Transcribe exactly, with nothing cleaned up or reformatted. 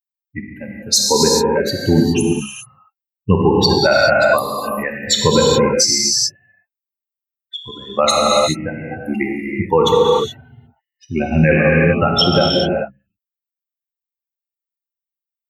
Että tässä opettaisi tunnustamaan. Lopullista päättäisvaltaa viettäisi kovettiin itse. Koska ei vastaa sitä, että vietti pois. Sillä hänellä on jotain sydämellä.